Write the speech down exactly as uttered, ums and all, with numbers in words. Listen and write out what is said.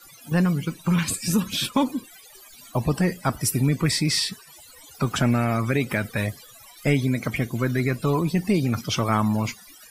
Δεν νομίζω ότι μπορώ να στις δώσω. Οπότε από τη στιγμή που εσείς το ξαναβρήκατε, έγινε κάποια κουβέντα για το γιατί έγινε αυτός ο γάμος?